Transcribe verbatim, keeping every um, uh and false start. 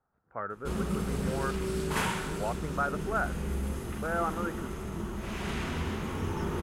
part of it, which would be more walking by the flesh. Well, I'm really confused.